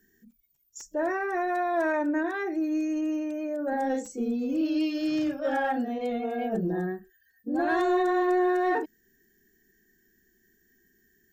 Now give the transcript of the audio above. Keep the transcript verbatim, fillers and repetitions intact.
Становилась Ивановна на